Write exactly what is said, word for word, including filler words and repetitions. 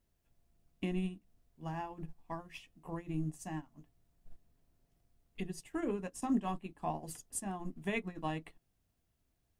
any loud, harsh, grating sound. It is true that some donkey calls sound vaguely like